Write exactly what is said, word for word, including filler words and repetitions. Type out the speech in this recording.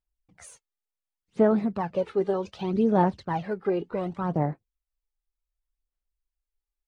Fill her bucket with old candy left by her great-grandfather.